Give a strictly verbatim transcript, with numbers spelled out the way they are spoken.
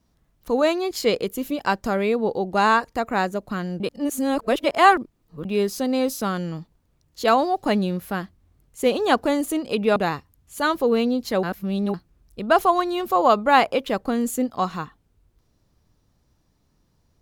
Fɔwɛnyi etifi atɔre wɔ Ogua Takraze kwan de nsina kwahwɛ er hodie so ne son no. Chia wo ho kwanyimfa. Se inya kwansin eduoda san fɔwɛnyi che afrinyi. Ibefa wonyimfa wɔ bra etwa kwansin oha.